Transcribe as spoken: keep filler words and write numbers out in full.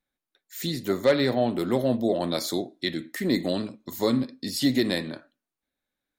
Fils de Valéran de Laurenbourg-en-Nassau et de Cunégonde von Ziegenen.